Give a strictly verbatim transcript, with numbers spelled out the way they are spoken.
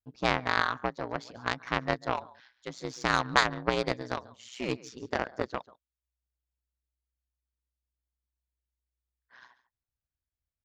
片啊，或者我喜欢看那种就是像漫威的这种续集的这种。